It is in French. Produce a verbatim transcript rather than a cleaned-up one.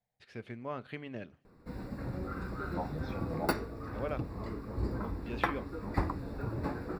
Parce que ça fait de moi un criminel. Non, bien sûr que non. Voilà. Donc, bien sûr.